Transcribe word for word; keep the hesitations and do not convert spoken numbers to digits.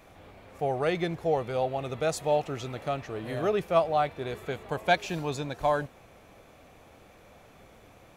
for Reagan Corville, one of the best vaulters in the country. Yeah. You really felt like that if, if perfection was in the card,